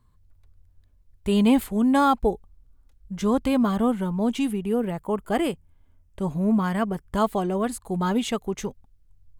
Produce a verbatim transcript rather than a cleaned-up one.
તેને ફોન ન આપો. જો તે મારો રમૂજી વીડિયો રેકોર્ડ કરે, તો હું મારા બધા ફોલોઅર્સ ગુમાવી શકું છું.